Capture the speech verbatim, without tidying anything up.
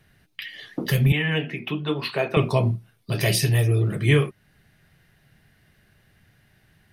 Caminen en actitud de buscar quelcom, la caixa negra d'un avió.